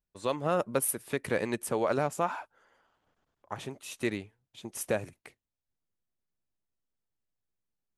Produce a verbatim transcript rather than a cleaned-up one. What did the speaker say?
نظامها، بس الفكرة ان تسوق لها صح عشان تشتري، عشان تستهلك.